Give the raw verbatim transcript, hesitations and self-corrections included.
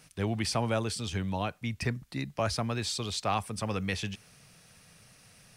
There will be some of our listeners who might be tempted by some of this sort of stuff and some of the message.